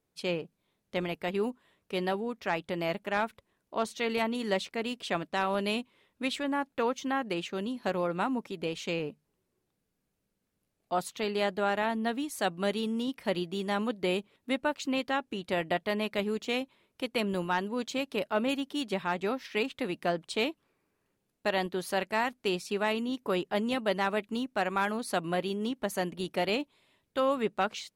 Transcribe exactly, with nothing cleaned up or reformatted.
છે. તેમણે કહ્યું કે નવું ટ્રાઇટન એરક્રાફ્ટ ઓસ્ટ્રેલિયાની લશ્કરી ક્ષમતાઓને વિશ્વના ટોચના દેશોની હરોળમાં મૂકી દેશે. ઓસ્ટ્રેલિયા દ્વારા નવી સબમરીનની ખરીદીના મુદ્દે વિપક્ષ નેતા પીટર ડટને કહ્યું છે કે તેમનું માનવું છે કે અમેરિકી જહાજો શ્રેષ્ઠ વિકલ્પ છે, પરંતુ સરકાર તે સિવાયની કોઈ અન્ય બનાવટની પરમાણુ સબમરીનની પસંદગી કરે તો વિપક્ષ